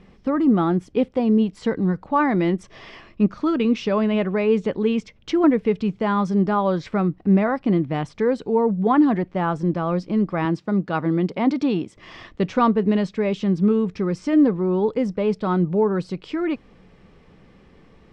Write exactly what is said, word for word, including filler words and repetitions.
thirty months if they meet certain requirements, including showing they had raised at least two hundred fifty thousand dollars from American investors or one hundred thousand dollars in grants from government entities. The Trump administration's move to rescind the rule is based on border security